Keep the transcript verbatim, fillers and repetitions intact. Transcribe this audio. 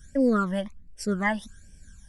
I love it. So that